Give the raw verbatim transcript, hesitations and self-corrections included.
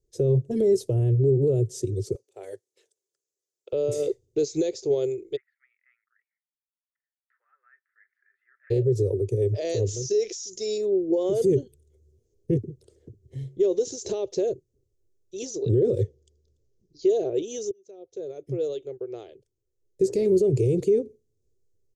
So, I mean, it's fine. We'll, we'll have to see what's up higher. Uh, this next one makes me angry. Favorite Zelda game. At probably. sixty-one? Yo, this is top ten. Easily. Really? Yeah, easily top ten. I'd put it like number nine. This game was on GameCube?